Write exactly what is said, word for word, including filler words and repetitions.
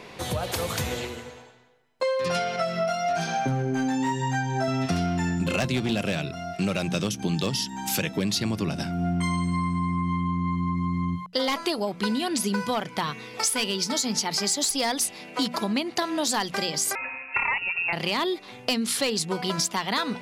cuatro G. Ràdio Vila-real, noranta-dos punt dos, freqüència modulada. La teua opinió ens importa. Segueix-nos en xarxes socials i comenta amb nosaltres. Real en Facebook, Instagram